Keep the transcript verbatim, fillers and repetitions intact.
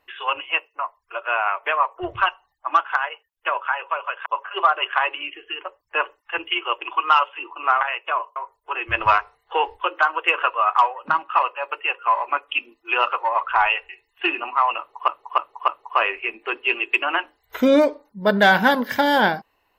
สวนเฮ็ดเนาะแล้วก็แบบว่าปลูกผักเอามาขายเจ้าขายค่อยๆก็คือว่าได้ขายดีซื่อๆครับแต่ทันทีก็เป็นคนลาวซื้อคนลาวให้เจ้าบ่ได้แม่นว่าพวกคนต่างประเทศครับเอานำเข้าแต่ประเทศเขาเอามากินเหลือก็เอาขายซื้อน้ำเฮาเนาะค่อยๆๆๆเห็นตัวจริงนี่เป็นเท่านั้นคือบรรดาห้านค้า